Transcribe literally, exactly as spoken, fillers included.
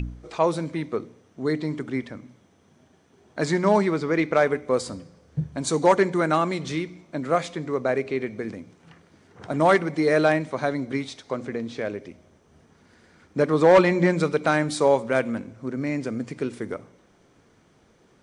a thousand people waiting to greet him. As you know, he was a very private person, and so got into an army jeep and rushed into a barricaded building, annoyed with the airline for having breached confidentiality. That was all Indians of the time saw of Bradman, who remains a mythical figure.